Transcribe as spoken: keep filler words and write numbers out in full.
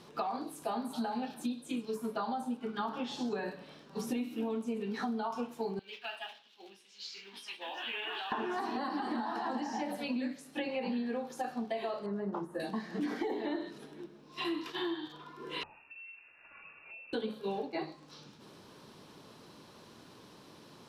ganz, ganz langer Zeit sein, wo es noch damals mit den Nagelschuhen aus Trüffelhorn sind und ich habe einen Nagel gefunden. Und ich gehe jetzt einfach davon aus, es ist der Lucy Walker. Und das ist jetzt mein Glücksbringer in meinem Rucksack und der geht nicht mehr raus. Drei Fragen.